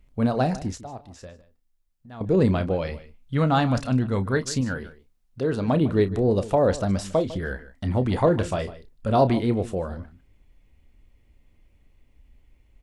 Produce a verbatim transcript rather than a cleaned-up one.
When at last he stopped, he said, "Now, Billy, my boy, you and I must undergo great scenery. There's a mighty great bull of the forest I must fight here, and he'll be hard to fight, but I'll be able for him."